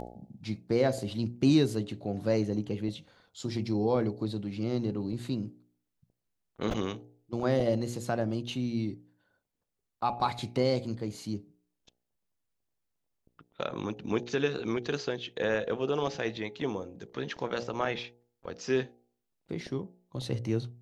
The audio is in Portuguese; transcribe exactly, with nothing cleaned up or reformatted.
de peças, limpeza de convés ali, que às vezes suja de óleo, coisa do gênero, enfim. Uhum. Não é necessariamente a parte técnica em si. Cara, muito, muito, tele- muito interessante. É, eu vou dando uma saidinha aqui, mano. Depois a gente conversa mais. Pode ser? Fechou, com certeza.